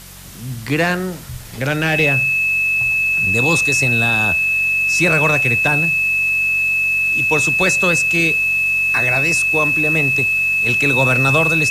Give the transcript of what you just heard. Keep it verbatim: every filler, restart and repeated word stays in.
gran, gran área de bosques en la Sierra Gorda Queretana. Y por supuesto es que agradezco ampliamente el que el gobernador del